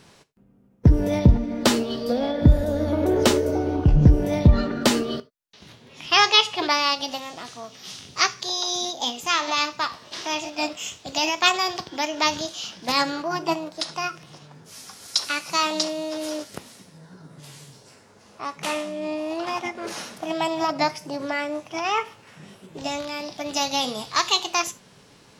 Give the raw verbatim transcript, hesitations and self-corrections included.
Halo guys, kembali lagi dengan aku Aki. Eh salah Pak Presiden Negara Pandan untuk berbagi bambu, dan kita akan akan bermain Roblox di Minecraft dengan penjaganya. Oke, kita